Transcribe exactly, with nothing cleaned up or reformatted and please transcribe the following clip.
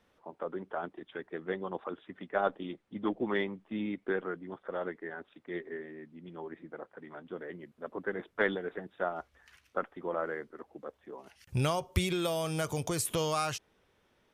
notato in tanti, cioè che vengono falsificati i documenti per dimostrare che anziché eh, di minori si tratta di maggiorenni, da poter espellere senza particolare preoccupazione. No Pillon con questo hashtag.